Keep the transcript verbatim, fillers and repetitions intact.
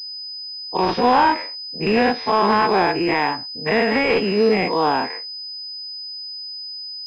Orduak, bihotz-joangarria, berri ilunekoak.